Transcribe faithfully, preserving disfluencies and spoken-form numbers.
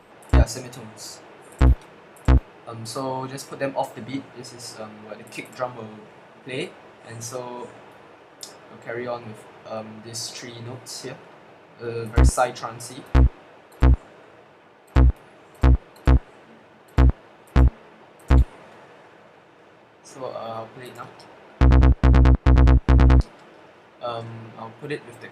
yeah, semitones. Um, so just put them off the beat. This is um, what the kick drum will play, and so we'll carry on with um, these three notes here, uh, very psytrancey. So uh, I'll play it now. Um, I'll put it with the